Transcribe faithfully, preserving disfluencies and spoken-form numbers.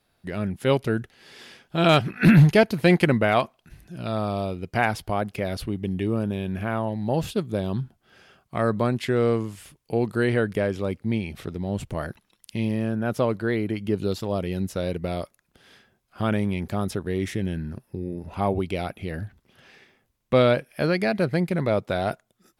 unfiltered. Uh, got to thinking about uh, the past podcasts we've been doing and how most of them are a bunch of old gray-haired guys like me for the most part. And that's all great. It gives us a lot of insight about hunting and conservation and how we got here. But as I got to thinking about that,